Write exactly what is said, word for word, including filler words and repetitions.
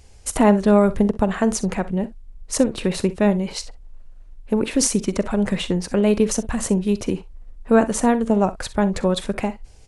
This time the door opened upon a handsome cabinet, sumptuously furnished, in which was seated upon cushions a lady of surpassing beauty, who at the sound of the lock sprang towards Fouquet.